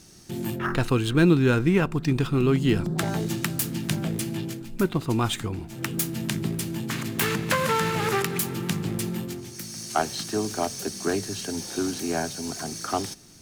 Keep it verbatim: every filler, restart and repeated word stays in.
Καθορισμένο δηλαδή από την τεχνολογία. Με τον Θωμάσιο μου. I've still got the greatest enthusiasm and confidence.